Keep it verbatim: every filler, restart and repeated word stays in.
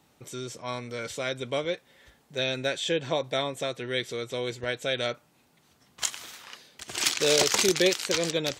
on the sides above it, then that should help balance out the rig so it's always right side up. The two bits that I'm going to